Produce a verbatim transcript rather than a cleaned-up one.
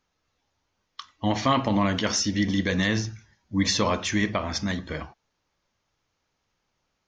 Enfin pendant la guerre civile libanaise, où il sera tué par un sniper.